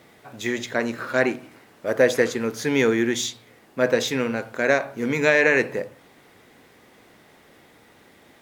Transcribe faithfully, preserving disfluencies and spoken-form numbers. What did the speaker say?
十字架にかかり、私たちの罪を許し、また死の中からよみがえられて、